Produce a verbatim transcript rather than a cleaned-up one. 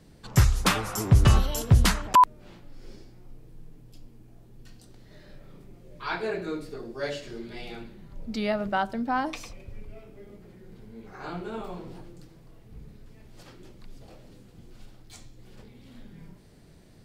I gotta go to the restroom, ma'am. Do you have a bathroom pass? I don't know.